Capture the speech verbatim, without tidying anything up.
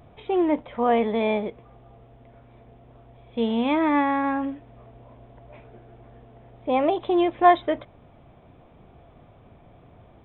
Flushing the toilet. Sam. Sammy, can you flush the toilet?